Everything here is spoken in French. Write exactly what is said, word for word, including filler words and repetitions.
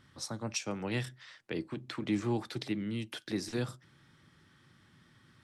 dans cinq ans tu vas mourir, bah écoute, tous les jours, toutes les minutes, toutes les heures,